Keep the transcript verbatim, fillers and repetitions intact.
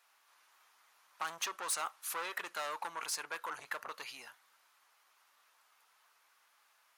Pancho Poza fue decretado como reserva ecológica protegida.